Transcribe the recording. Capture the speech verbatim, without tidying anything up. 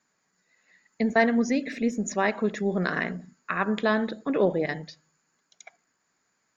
In seine Musik fließen zwei Kulturen ein: Abendland und Orient.